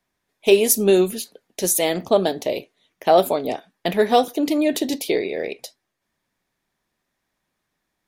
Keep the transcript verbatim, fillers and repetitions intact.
Hayes moved to San Clemente, California, and her health continued to deteriorate.